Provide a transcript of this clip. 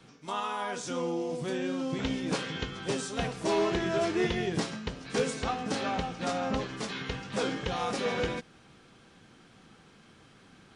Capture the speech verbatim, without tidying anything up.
Maar zoveel bier is slecht voor iedereen. Dus gaat de dag daarop, het gaat door.